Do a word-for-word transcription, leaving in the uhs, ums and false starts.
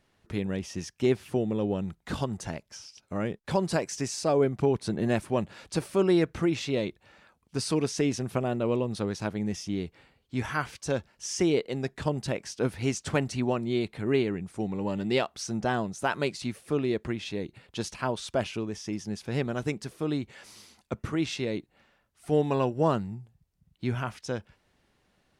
European races give Formula One context, all right? Context is so important in F one. To fully appreciate the sort of season Fernando Alonso is having this year, you have to see it in the context of his twenty-one-year career in Formula One and the ups and downs. That makes you fully appreciate just how special this season is for him. And I think to fully appreciate Formula One, you have to